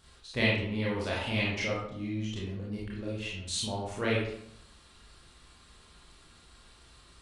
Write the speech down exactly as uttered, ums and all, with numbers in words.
Standing near was a hand truck used in the manipulation of small freight.